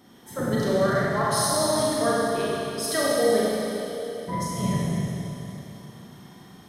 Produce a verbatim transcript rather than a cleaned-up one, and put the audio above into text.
from the door and walked slowly toward the gate, still holding in his hand.